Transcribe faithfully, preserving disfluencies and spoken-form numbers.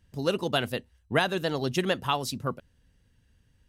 political benefit rather than a legitimate policy purpose.